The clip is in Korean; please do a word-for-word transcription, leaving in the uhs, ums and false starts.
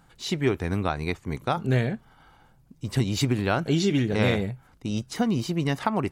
십이월 되는 거 아니겠습니까? 네. 이천이십일 년? 이십일 년. 네. 네. 이천이십이 년 삼월이